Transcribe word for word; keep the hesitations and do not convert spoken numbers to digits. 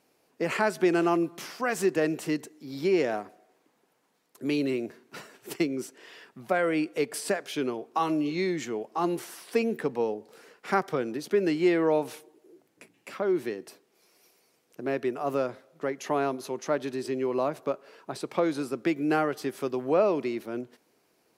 It has been an unprecedented year, meaning things very exceptional, unusual, unthinkable happened. It's been the year of COVID. There may have been other great triumphs or tragedies in your life, but I suppose as the big narrative for the world even,